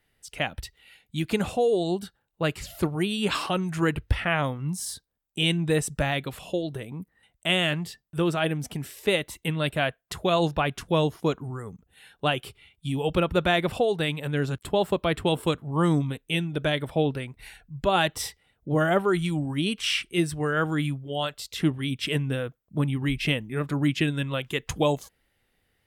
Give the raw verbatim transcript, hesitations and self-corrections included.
it's kept. You can hold like three hundred pounds in this bag of holding, and those items can fit in like a twelve by twelve foot room. Like you open up the bag of holding and there's a twelve foot by twelve foot room in the bag of holding, but wherever you reach is wherever you want to reach in the, when you reach in. You don't have to reach in and then like get twelve